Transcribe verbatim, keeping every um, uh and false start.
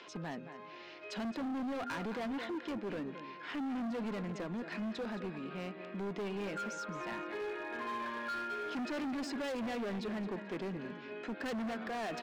하지만 전통문효 아리랑을 함께 부른 한 민족이라는 점을 강조하기 위해 무대에 섰습니다. 김철인 교수가 이날 연주한 곡들은 북한 음악가